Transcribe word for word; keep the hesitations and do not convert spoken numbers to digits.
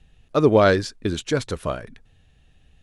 Otherwise, it is justified.